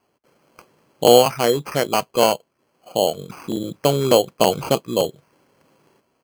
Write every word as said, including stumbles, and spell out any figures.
我喺赤鱲角航善東路盪失路